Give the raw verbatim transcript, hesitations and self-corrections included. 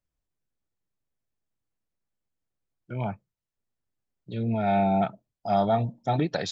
Đúng rồi, nhưng mà ờ, Văn Văn biết tại